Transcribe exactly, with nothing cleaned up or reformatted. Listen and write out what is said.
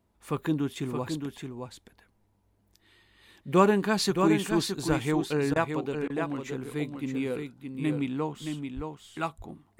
făcându-ți-l oaspete. oaspete. Doar în casă Doar cu Iisus, Zaheu îl leapădă pe omul cel vechi din el, nemilos, nemilos, lacom,